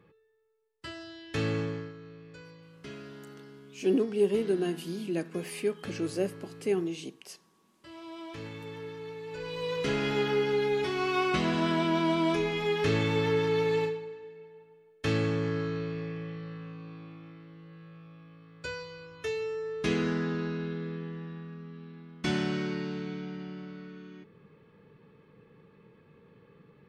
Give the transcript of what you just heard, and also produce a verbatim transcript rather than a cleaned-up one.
Je n'oublierai de ma vie la coiffure que Joseph portait en Égypte.